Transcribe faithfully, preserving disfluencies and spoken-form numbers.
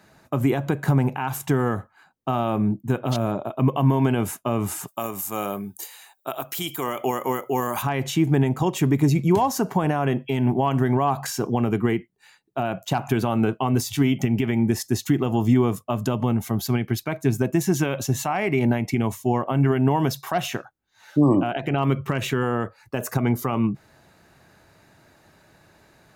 of the epic coming after um, the uh, a, a moment of of of um, a peak or or or, or high achievement in culture, because you, you also point out in, in Wandering Rocks, one of the great uh, chapters on the on the street and giving this the street level view of of Dublin from so many perspectives, that this is a society in nineteen oh four under enormous pressure, hmm. uh, economic pressure that's coming from